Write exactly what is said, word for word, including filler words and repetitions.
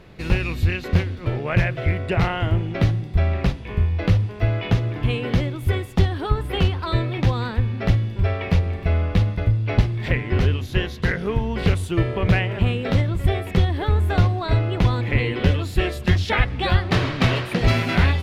Little sister, what have you done? Hey, little sister, who's the only one? Hey, little sister, who's your Superman? Hey, little sister, who's the one you want? Hey, little sister, shotgun.